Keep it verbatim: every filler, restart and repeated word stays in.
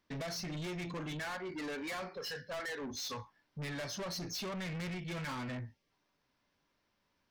i bassi rilievi collinari del Rialto centrale russo, nella sua sezione meridionale.